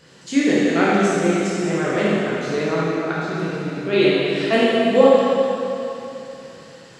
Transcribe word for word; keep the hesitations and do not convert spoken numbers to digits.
student, and I'm just here to pay my rent, actually, and I'm actually thinking a degree. And, and what